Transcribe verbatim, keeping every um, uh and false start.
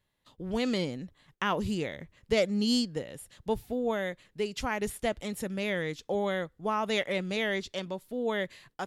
women out here that need this before they try to step into marriage, or while they're in marriage and before a